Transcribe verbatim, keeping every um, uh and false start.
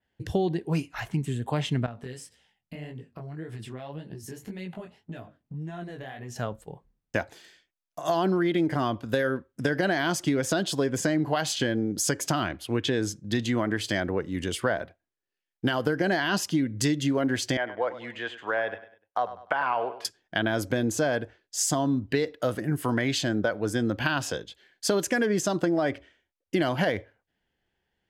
pulled it. Wait, I think there's a question about this. And I wonder if it's relevant. Is this the main point? No, none of that is helpful. Yeah. On reading comp, they're they're going to ask you essentially the same question six times, which is, did you understand what you just read? Now, they're going to ask you, did you understand what you just read about, and as Ben said, some bit of information that was in the passage. So it's going to be something like, you know, hey,